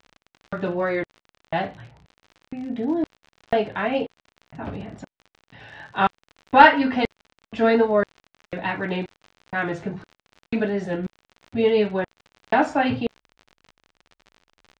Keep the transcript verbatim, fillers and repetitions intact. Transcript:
the warrior yet. Like, what are you doing? Like, I, I thought we had something. Um, but you can join the warrior at Renee dot com. It's completely free, but it is a community of women just like you,